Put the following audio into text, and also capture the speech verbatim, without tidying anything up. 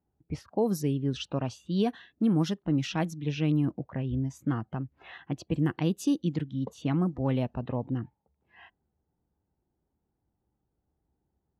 Песков заявил, что Россия не может помешать сближению Украины с НАТО. А теперь на эти и другие темы более подробно.